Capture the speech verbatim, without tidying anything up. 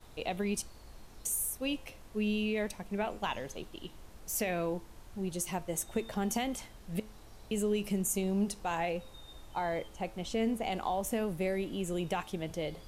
Every t- this week, we are talking about ladder safety. So we just have this quick content, easily consumed by our technicians and also very easily documented